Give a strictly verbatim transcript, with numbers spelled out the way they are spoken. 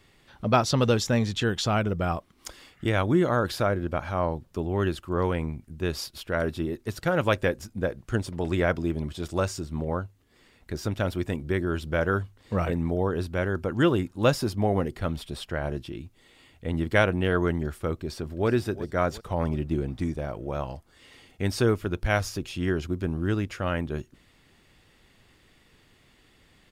about some of those things that you're excited about. Yeah, we are excited about how the Lord is growing this strategy. It's kind of like that that principle, Lee, I believe in, which is less is more, because sometimes we think bigger is better, right, and more is better, but really less is more when it comes to strategy. And you've got to narrow in your focus of what is it that God's calling you to do and do that well. And so for the past six years, we've been really trying to